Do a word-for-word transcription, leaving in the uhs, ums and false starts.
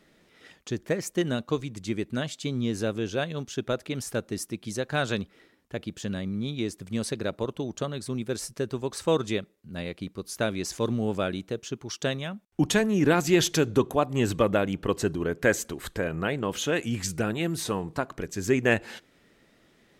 Czy testy na kowid dziewiętnaście nie zawyżają przypadkiem statystyki zakażeń? Taki przynajmniej jest wniosek raportu uczonych z Uniwersytetu w Oksfordzie. Na jakiej podstawie sformułowali te przypuszczenia? Uczeni raz jeszcze dokładnie zbadali procedurę testów. Te najnowsze, ich zdaniem, są tak precyzyjne,